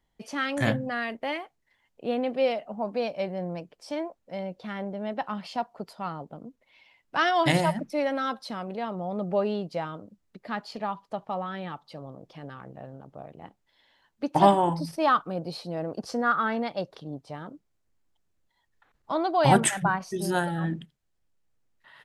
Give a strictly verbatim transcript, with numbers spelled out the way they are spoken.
Geçen He. günlerde yeni bir hobi edinmek için e, kendime bir ahşap kutu aldım. Ben o ahşap E, kutuyla ne yapacağım biliyor musun? Onu boyayacağım. Birkaç rafta falan yapacağım onun kenarlarına böyle. Bir takı aa, kutusu yapmayı düşünüyorum. İçine ayna ekleyeceğim. Onu aa boyamaya çok başlayacağım. güzel.